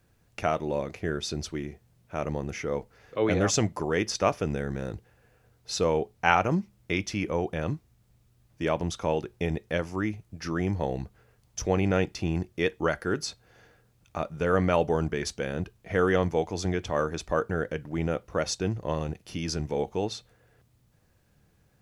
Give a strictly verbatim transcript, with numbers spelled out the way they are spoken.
catalog here since we had him on the show. Oh, yeah. And there's some great stuff in there, man. So Atom, A T O M, the album's called In Every Dream Home, twenty nineteen, It Records. Uh, they're a Melbourne-based band. Harry on vocals and guitar, his partner Edwina Preston on keys and vocals.